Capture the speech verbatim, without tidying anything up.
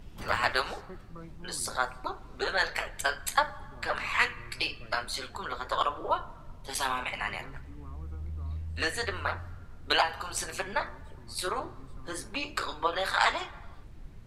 واحدمو لسخاتنا بملكة تطب كم حقي أمثلكم لغة تقربوا تسامع معنا نعنا لذا دما بلعتكم سنفرنا سرو هزبي قبل يخالي